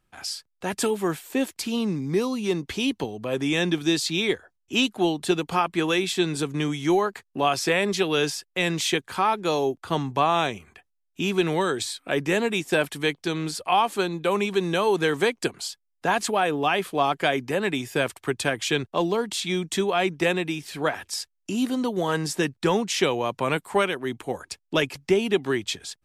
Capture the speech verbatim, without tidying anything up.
That's over fifteen million people by the end of this year, equal to the populations of New York, Los Angeles, and Chicago combined. Even worse, identity theft victims often don't even know they're victims. That's why LifeLock Identity Theft Protection alerts you to identity threats, even the ones that don't show up on a credit report, like data breaches,